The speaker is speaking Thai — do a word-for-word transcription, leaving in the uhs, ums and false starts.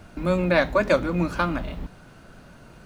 มึงแดกก๋วยเตี๋ยวด้วยมือข้างไหน